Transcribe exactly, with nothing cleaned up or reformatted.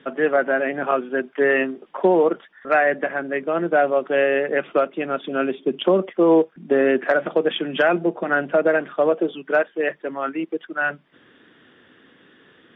و در این حال ضد کرد رای دهندگان در واقع افراطی ناسیونالیست ترک رو به طرف خودشون جلب بکنن تا در انتخابات زودرس احتمالی بتونن